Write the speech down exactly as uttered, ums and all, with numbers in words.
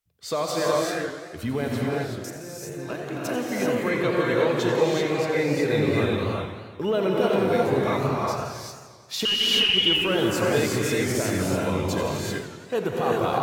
Saucy, if you answer this, it might be time for you to break up with your old chicken wings and get into honey. Lemon pepper wings with Popeyes. Share it with your friends so they can save time to move on to. Head to Popeyes.